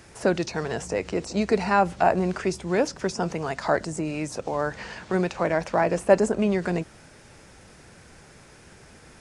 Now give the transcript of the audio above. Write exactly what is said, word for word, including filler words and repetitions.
So deterministic. It's, you could have uh, an increased risk for something like heart disease or rheumatoid arthritis. That doesn't mean you're going to